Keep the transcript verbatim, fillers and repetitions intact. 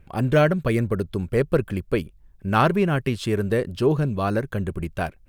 அன்றாடம் பயன்படுத்தும் பேப்பர் கிளிப்பை நார்வே நாட்டைச் சேர்ந்த ஜோஹன் வாலர் கண்டுபிடித்தார்.